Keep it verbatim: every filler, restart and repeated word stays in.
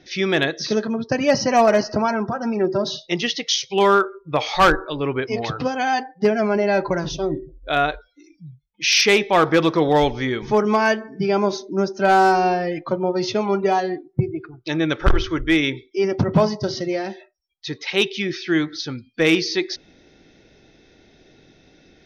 few minutes. Que lo que me gustaría hacer ahora es tomar un par de minutos. And just explore the heart a little bit more. Explorar de una manera el corazón. Uh, shape our biblical worldview. Formar, digamos, nuestra cosmovisión mundial bíblica. And then the purpose would be. Y el propósito sería. To take you through some basics.